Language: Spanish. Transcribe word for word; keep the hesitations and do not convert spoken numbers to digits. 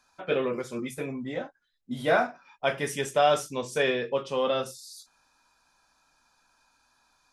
pero lo resolviste en un día y ya, a que si estás, no sé, ocho horas